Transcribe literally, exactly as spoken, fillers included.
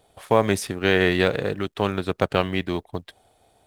parfois, mais c'est vrai, il y a, le temps ne nous a pas permis de compter.